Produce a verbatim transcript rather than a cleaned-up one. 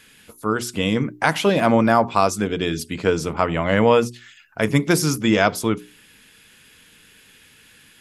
First game. Actually, I'm now positive it is because of how young I was. I think this is the absolute